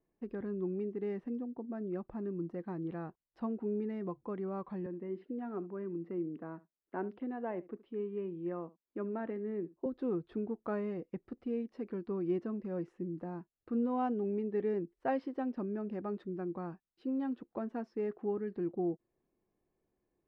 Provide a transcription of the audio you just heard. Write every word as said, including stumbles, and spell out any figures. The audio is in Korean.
해결은 농민들의 생존권만 위협하는 문제가 아니라 전 국민의 먹거리와 관련된 식량 안보의 문제입니다. 남캐나다 에프티에이에 이어 연말에는 호주, 중국과의 에프티에이 체결도 예정되어 있습니다. 분노한 농민들은 쌀 시장 전면 개방 중단과 식량 주권 사수의 구호를 들고